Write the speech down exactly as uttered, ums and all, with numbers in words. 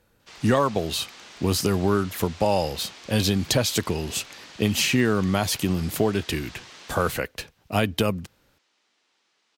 Yarbles was their word for balls, as in testicles, in sheer masculine fortitude. Perfect. I dubbed